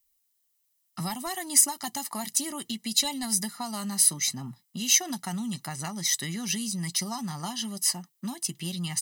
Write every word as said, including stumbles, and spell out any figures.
Варвара несла кота в квартиру и печально вздыхала о насущном. Еще накануне казалось, что ее жизнь начала налаживаться, но теперь не